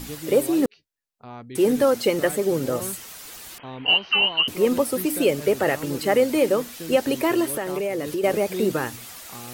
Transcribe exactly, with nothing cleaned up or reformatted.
tres minutos. ciento ochenta segundos. Tiempo suficiente para pinchar el dedo y aplicar la sangre a la tira reactiva.